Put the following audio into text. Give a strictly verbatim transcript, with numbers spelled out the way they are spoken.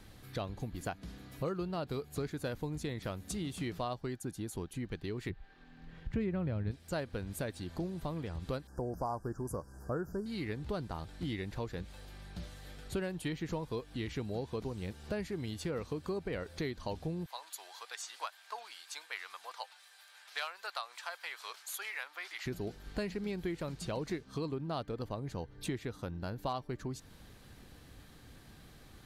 掌控比赛，而伦纳德则是在锋线上继续发挥自己所具备的优势，这也让两人在本赛季攻防两端都发挥出色，而非一人断档一人超神。虽然爵士双核也是磨合多年，但是米切尔和戈贝尔这套攻防组合的习惯都已经被人们摸透。两人的挡拆配合虽然威力十足，但是面对上乔治和伦纳德的防守却是很难发挥出